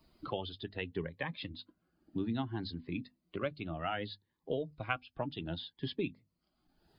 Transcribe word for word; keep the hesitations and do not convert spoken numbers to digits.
cause us to take direct actions, moving our hands and feet, directing our eyes, or perhaps prompting us to speak.